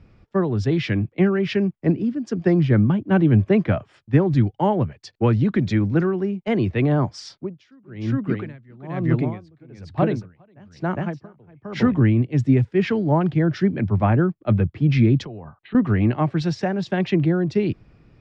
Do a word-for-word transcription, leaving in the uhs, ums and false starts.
fertilization, aeration, and even some things you might not even think of. They'll do all of it, while you can do literally anything else. With TruGreen, True Green, you can have your lawn looking as good as a putting green. That's not hyperbole. TruGreen is the official lawn care treatment provider of the P G A Tour. TruGreen offers a satisfaction guarantee.